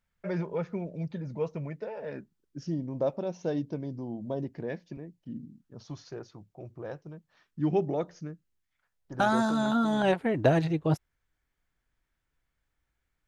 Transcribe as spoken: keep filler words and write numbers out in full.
Mas eu acho que um, um que eles gostam muito é, assim, não dá pra sair também do Minecraft, né? Que é sucesso completo, né? E o Roblox, né? Eles gostam Ah, muito. é verdade, ele gosta.